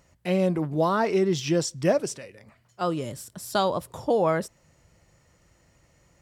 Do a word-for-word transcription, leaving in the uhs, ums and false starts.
and why it is just devastating. Oh, yes. So, of course,